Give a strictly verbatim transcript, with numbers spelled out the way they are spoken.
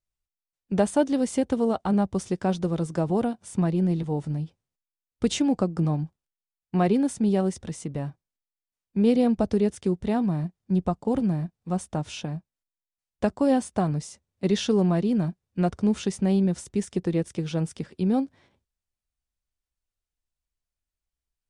Досадливо сетовала она после каждого разговора с Мариной Львовной. Почему как гном? Марина смеялась про себя. Мериам по-турецки упрямая, непокорная, восставшая. Такой и останусь, решила Марина, наткнувшись на имя в списке турецких женских имен